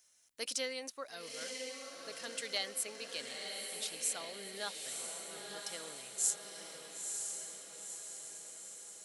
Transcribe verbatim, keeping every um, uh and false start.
The cotillions were over, the country dancing beginning, and she saw nothing of Matildes.